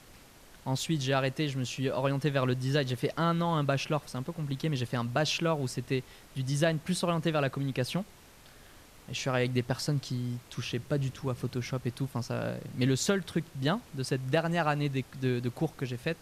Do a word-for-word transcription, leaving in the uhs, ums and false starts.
Ensuite j'ai arrêté, je me suis orienté vers le design. J'ai fait un an un bachelor, c'est un peu compliqué, mais j'ai fait un bachelor où c'était du design plus orienté vers la communication. Et je suis arrivé avec des personnes qui touchaient pas du tout à Photoshop et tout. Enfin, ça... Mais le seul truc bien de cette dernière année de, de, de cours que j'ai faite,